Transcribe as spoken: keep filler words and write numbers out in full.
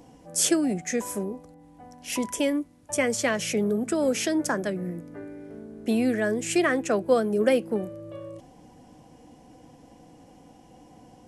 秋雨之福，是天降下使农作生长的雨，比喻人虽然走过流泪谷，